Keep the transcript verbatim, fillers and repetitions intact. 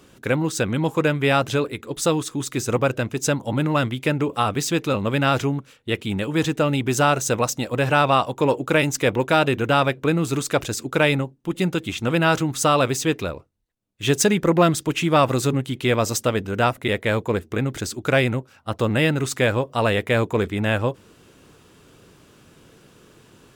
Kreml se mimochodem vyjádřil i k obsahu schůzky s Robertem Ficem o minulém víkendu a vysvětlil novinářům, jaký neuvěřitelný bizár se vlastně odehrává okolo ukrajinské blokády dodávek plynu z Ruska přes Ukrajinu. Putin totiž novinářům v sále vysvětlil, že celý problém spočívá v rozhodnutí Kyjeva zastavit dodávky jakéhokoliv plynu přes Ukrajinu, a to nejen ruského, ale jakéhokoliv jiného.